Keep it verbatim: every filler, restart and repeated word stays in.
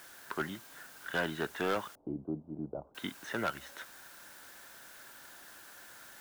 Poli, réalisateur, et Dodi Lubarski, scénariste.